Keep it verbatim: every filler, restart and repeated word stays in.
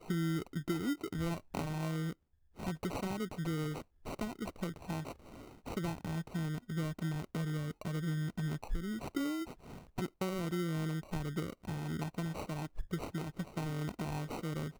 to date, what I have decided to do is start this podcast so that I can work on my audio editing and recording skills. I'm already learning quite a bit. I'm not going to set up this microphone as sort of